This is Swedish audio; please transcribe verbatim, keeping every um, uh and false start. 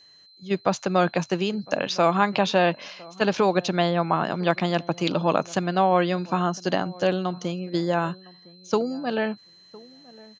djupaste, mörkaste vinter. Så han kanske ställer frågor till mig om, om jag kan hjälpa till att hålla ett seminarium för hans studenter eller någonting via Zoom eller